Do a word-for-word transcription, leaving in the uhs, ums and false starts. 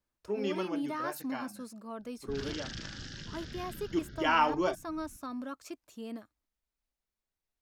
थोरै निराश महसुस गर्दैछु कि ऐतिहासिक स्थल राम्रोसँग संरक्षित थिएन।